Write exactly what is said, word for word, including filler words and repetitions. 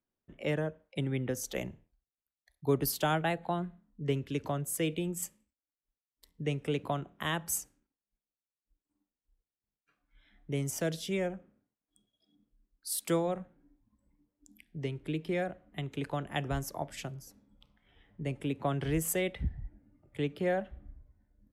Error in Windows ten. Go to Start icon, then click on Settings, then click on Apps, then search here Store, then click here and click on Advanced Options, then click on Reset, click here,